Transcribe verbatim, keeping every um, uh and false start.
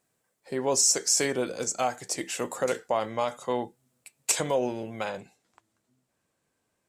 He was succeeded as architectural critic by Michael Kimmelman.